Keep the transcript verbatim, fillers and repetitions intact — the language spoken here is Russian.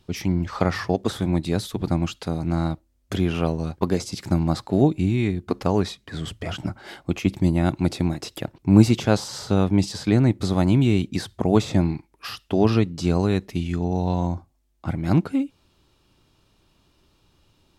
очень хорошо по своему детству, потому что она приезжала погостить к нам в Москву и пыталась безуспешно учить меня математике. Мы сейчас вместе с Леной позвоним ей и спросим, что же делает ее армянкой?